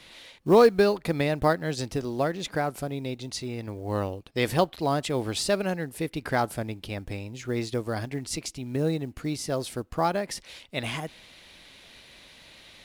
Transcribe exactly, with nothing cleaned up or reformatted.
Roy built Command Partners into the largest crowdfunding agency in the world. They have helped launch over seven hundred fifty crowdfunding campaigns, raised over one hundred sixty million dollars in pre-sales for products, and had